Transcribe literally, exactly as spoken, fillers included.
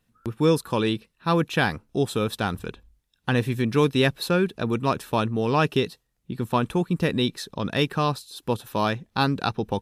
with Will's colleague Howard Chang, also of Stanford. And if you've enjoyed the episode and would like to find more like it, you can find Talking Techniques on Acast, Spotify and Apple Podcasts.